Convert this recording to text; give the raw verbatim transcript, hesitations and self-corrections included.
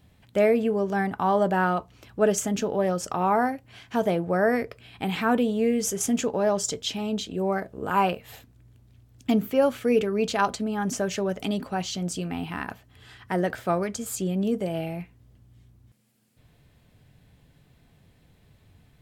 There you will learn all about what essential oils are, how they work, and how to use essential oils to change your life. And feel free to reach out to me on social with any questions you may have. I look forward to seeing you there.